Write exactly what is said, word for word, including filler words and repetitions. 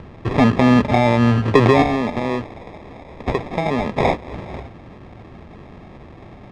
something um, began as experiment.